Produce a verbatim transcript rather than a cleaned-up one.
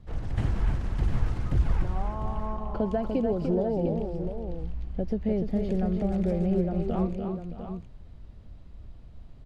Cause that kid was low. You have to pay attention. I'm throwing grenades. I'm throwing.